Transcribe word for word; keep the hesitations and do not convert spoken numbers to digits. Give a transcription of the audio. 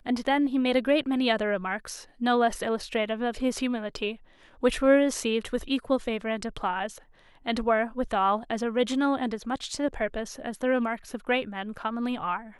And then he made a great many other remarks, no less illustrative of his humility, which were received with equal favour and applause, and were, withal, as original and as much to the purpose as the remarks of great men commonly are.